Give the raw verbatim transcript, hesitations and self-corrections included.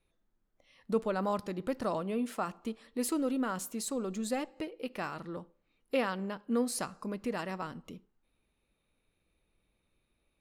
Dopo la morte di Petronio, infatti, le sono rimasti solo Giuseppe e Carlo, e Anna non sa come tirare avanti.